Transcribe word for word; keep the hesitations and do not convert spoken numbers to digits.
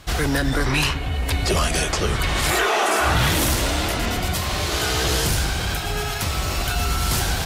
Remember me? Do I get a clue?